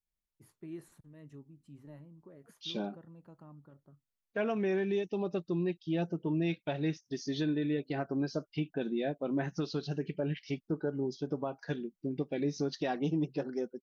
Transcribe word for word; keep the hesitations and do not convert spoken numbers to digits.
Space में जो भी चीजें हैं इनको अच्छा, एक्सप्लोर करने का काम करता। चलो मेरे लिए तो मतलब तुमने किया तो तुमने एक पहले डिसीजन ले लिया कि हाँ तुमने सब ठीक कर दिया है, पर मैं तो सोचा था कि पहले ठीक तो कर लूँ, उस पे तो बात कर लूँ। तुम तो पहले ही सोच के आगे ही निकल गए थे।